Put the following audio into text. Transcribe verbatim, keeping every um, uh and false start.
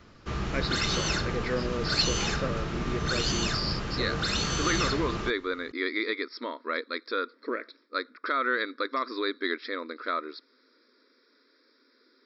I see what you're saying. Like a journalist, social uh, media presence. So. Yeah. Because, like, you know, the world's big, but then it, it, it gets small, right? Like, to... Correct. Like, Crowder, and, like, Vox is a way bigger channel than Crowder's.